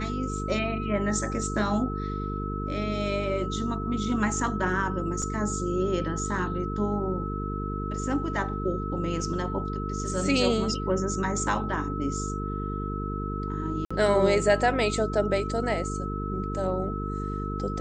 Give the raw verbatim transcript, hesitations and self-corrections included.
é, nessa questão é, de uma comidinha mais saudável, mais caseira, sabe? Tô precisando cuidar do corpo mesmo, né? O corpo tá precisando de algumas Sim. coisas mais saudáveis. Aí eu Não, tô. exatamente, eu também tô nessa. Então, tô